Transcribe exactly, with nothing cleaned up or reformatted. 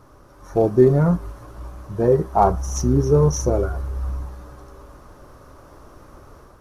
For dinner, they add Caesar salad.